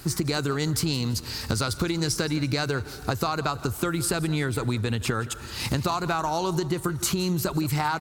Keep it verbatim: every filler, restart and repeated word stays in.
together in teams. As I was putting this study together, I thought about the thirty-seven years that we've been a church and thought about all of the different teams that we've had